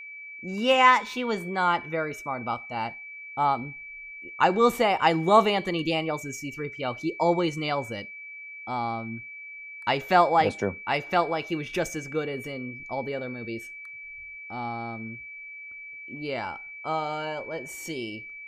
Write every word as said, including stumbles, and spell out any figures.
Yeah, she was not very smart about that. Um, I will say, I love Anthony Daniels as C three P O. He always nails it. Um, I felt like That's true. I felt like he was just as good as in all the other movies. Um, yeah. Uh, let's see.